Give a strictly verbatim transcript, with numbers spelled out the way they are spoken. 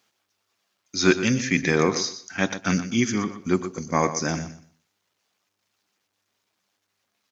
The infidels had an evil look about them.